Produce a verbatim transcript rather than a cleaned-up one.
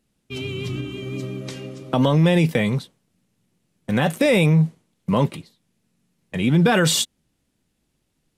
Among many things. And that thing, monkeys. And even better,